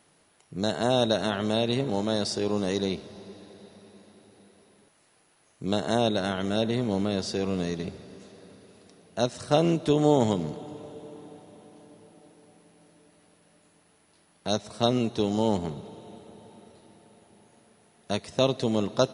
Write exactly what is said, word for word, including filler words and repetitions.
مآل أعمالهم وما يصيرون إليه، مآل أعمالهم وما يصيرون إليه. أثخنتموهم، أثخنتموهم، أكثرتم القتل